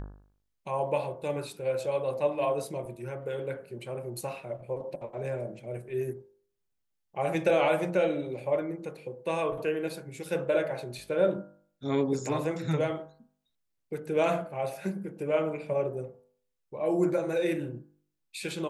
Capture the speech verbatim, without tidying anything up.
اقعد بقى احطها ما تشتغلش، اقعد اطلع اقعد اسمع فيديوهات بقى يقول لك مش عارف امسحها، حط عليها مش عارف ايه. عارف انت عارف انت الحوار ان انت تحطها وتعمل نفسك مش واخد بالك عشان تشتغل. اه كنت حرفيا بالظبط. كنت بعمل كنت بعمل عارفين كنت بعمل الحوار ده. واول بقى ما الاقي الشاشه